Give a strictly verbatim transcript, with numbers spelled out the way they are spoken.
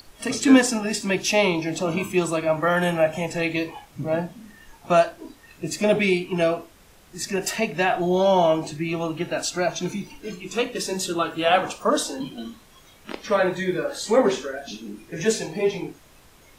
It takes two minutes at least to make change until he feels like I'm burning and I can't take it, right? But it's going to be, you know, it's going to take that long to be able to get that stretch. And if you if you take this into like the average person trying to do the swimmer stretch, they're just impinging